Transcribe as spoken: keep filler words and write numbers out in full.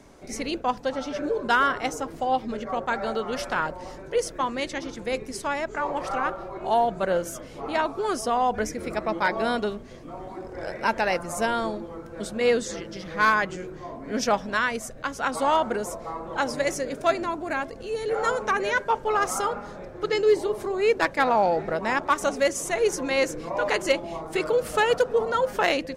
Seria importante a gente mudar essa forma de propaganda do Estado. Principalmente a gente vê que só é para mostrar obras. E algumas obras que fica propaganda na televisão, nos meios de, de rádio, nos jornais, as, as obras, às vezes, foi inaugurado e ele não está nem a população podendo usufruir daquela obra, né? Passa às vezes seis meses. Então, quer dizer, fica um feito por não feito.